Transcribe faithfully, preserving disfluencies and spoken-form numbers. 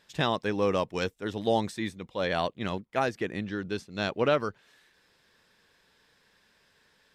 talent they load up with. There's a long season to play out. You know, guys get injured, this and that, whatever.